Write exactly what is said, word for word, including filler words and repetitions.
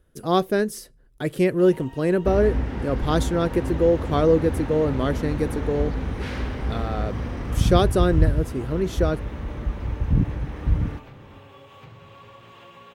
Offense, I can't really complain about it. You know, Pastrnak gets a goal, Carlo gets a goal, and Marchand gets a goal. Uh, shots on net. Let's see, how many shots?